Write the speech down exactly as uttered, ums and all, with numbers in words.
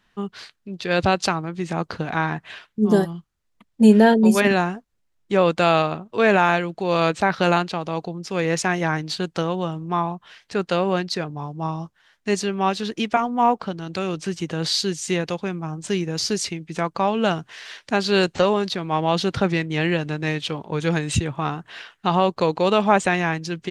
嗯，你觉得它长得比较可爱？对，嗯，你呢？我你想，未来有的未来如果在荷兰找到工作，也想养一只德文猫，就德文卷毛猫。那只猫就是一般猫可能都有自己的世界，都会忙自己的事情，比较高冷。但是德文卷毛猫是特别粘人的那种，我就很喜欢。然后狗狗的话，想养一只